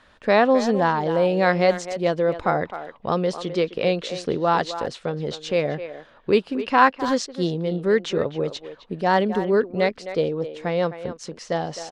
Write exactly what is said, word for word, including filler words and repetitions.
Traddles and I, laying our heads together apart, while Mister Dick anxiously watched us from his chair, we concocted a scheme in virtue of which we got him to work next day with triumphant success.